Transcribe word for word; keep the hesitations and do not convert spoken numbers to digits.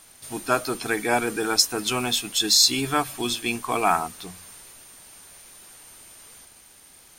Disputato tre gare della stagione successiva, fu svincolato.